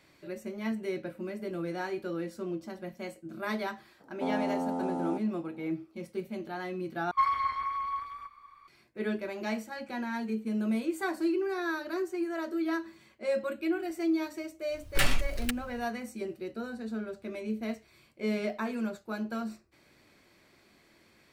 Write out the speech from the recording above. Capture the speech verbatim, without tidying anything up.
Reseñas de perfumes de novedad y todo eso muchas veces raya. A mí ya me da exactamente lo mismo porque estoy centrada en mi trabajo. Pero el que vengáis al canal diciéndome, Isa, soy una gran seguidora tuya, eh, ¿por qué no reseñas este, este, este en novedades? Y entre todos esos los que me dices, eh, hay unos cuantos